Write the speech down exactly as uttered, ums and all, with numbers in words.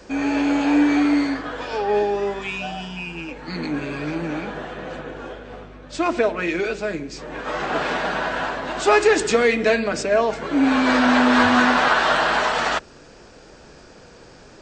So I felt right out of things. So I just joined in myself.